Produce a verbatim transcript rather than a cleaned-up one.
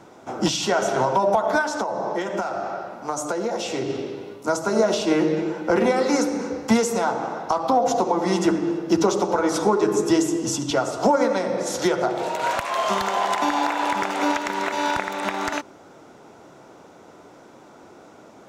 и счастлива. Но пока что это настоящий, настоящий реализм, песня о том, что мы видим и то, что происходит здесь и сейчас. Воины света.